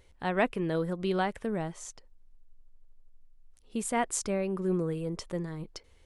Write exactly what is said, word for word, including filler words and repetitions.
I reckon, though, he'll be like the rest." He sat staring gloomily into the night.